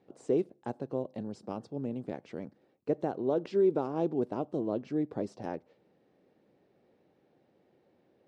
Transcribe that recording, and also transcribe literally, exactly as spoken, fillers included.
Safe, ethical, and responsible manufacturing. Get that luxury vibe without the luxury price tag.